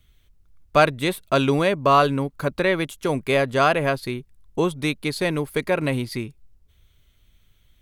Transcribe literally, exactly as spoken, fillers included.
ਪਰ ਜਿਸ ਅਲੂਏਂ ਬਾਲ ਨੂੰ ਖਤਰੇ ਵਿਚ ਝੋਂਕਿਆ ਜਾ ਰਿਹਾ ਸੀ, ਉਸ ਦੀ ਕਿਸੇ ਨੂੰ ਫਿਕਰ ਨਹੀਂ ਸੀ.